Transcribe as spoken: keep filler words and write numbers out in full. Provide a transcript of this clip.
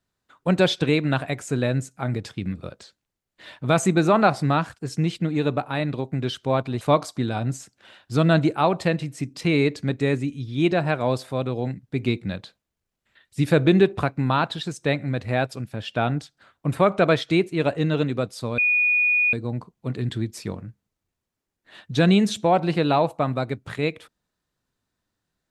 und das Streben nach Exzellenz angetrieben wird. Was sie besonders macht, ist nicht nur ihre beeindruckende sportliche Erfolgsbilanz, sondern die Authentizität, mit der sie jeder Herausforderung begegnet. Sie verbindet pragmatisches Denken mit Herz und Verstand und folgt dabei stets ihrer inneren Überzeugung und Intuition. Janines sportliche Laufbahn war geprägt